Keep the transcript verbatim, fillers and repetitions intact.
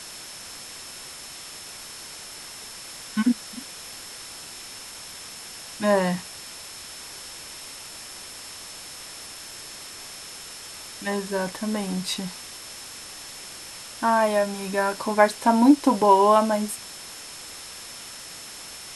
Hum, É, exatamente. Ai, amiga, a conversa tá muito boa, mas